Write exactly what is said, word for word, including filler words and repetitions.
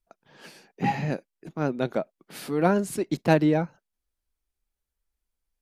えー、まあなんか、フランス、イタリア